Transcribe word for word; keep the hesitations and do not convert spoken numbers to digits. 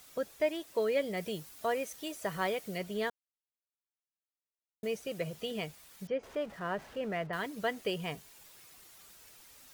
उत्तरी कोयल नदी और इसकी सहायक नदियाँ में से बहती हैं, जिससे घास के मैदान बनते हैं।